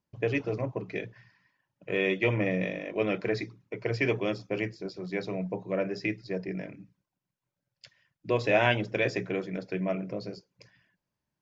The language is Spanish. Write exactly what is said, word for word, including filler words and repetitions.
perritos, ¿no? Porque eh, yo me, bueno, he creci- he crecido con esos perritos, esos ya son un poco grandecitos, ya tienen doce años, trece creo, si no estoy mal. Entonces,